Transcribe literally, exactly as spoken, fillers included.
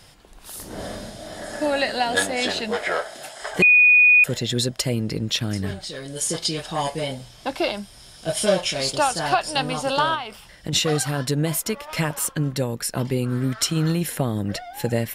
Poor little Alsatian. The footage was obtained in China. In the city of Harbin. Look at him. A fur trader starts cutting him, he's alive. And shows how domestic cats and dogs are being routinely farmed for their